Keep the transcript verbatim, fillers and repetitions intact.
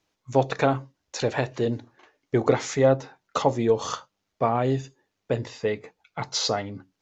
Fodca, trefhedyn, bywgraffiad, cofiwch, baedd, benthyg, atsain.